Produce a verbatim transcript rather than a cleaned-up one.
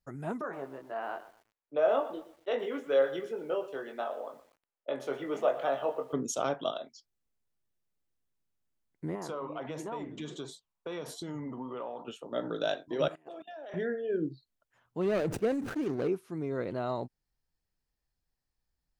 remember him in that. No? Yeah, he was there. He was in the military in that one. And so he was like kind of helping from the sidelines. Man, so I guess they just, just they assumed we would all just remember that and be like, oh yeah, here he is. Well, yeah, it's getting pretty late for me right now.